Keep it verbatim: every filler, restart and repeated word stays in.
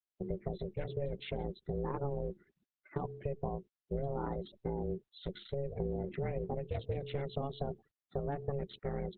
because it gives me a chance to not only help people realize and succeed in their dream, but it gives me a chance also to let them experience